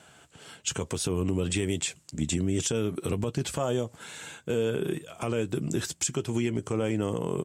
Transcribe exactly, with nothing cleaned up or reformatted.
Szkoła podstawowa numer dziewięć. Widzimy, jeszcze roboty trwają, ale przygotowujemy kolejno